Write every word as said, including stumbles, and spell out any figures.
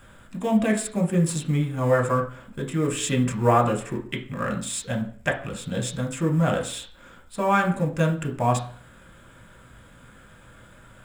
The context convinces me, however, that you have sinned rather through ignorance and tactlessness than through malice, so I am content to pass